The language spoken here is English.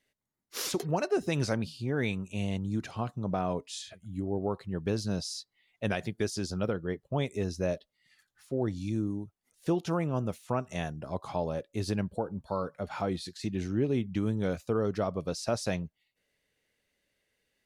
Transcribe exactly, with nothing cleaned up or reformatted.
So one of the things I'm hearing in you talking about your work and your business, and I think this is another great point, is that for you, filtering on the front end, I'll call it, is an important part of how you succeed, is really doing a thorough job of assessing